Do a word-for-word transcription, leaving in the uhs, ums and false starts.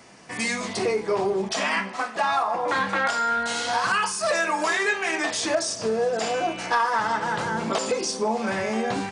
You take old Jack, my dog. I said, wait a minute, Chester, I'm a peaceful man.